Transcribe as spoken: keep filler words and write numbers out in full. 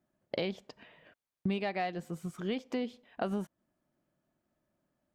echt mega geil ist. Es ist richtig, also es